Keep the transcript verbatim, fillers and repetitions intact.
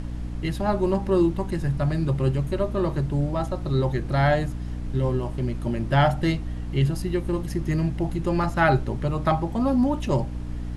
Esos son algunos productos que se están vendiendo, pero yo creo que lo que tú vas a, tra- lo que traes, lo, lo que me comentaste, eso sí yo creo que sí tiene un poquito más alto, pero tampoco no es mucho.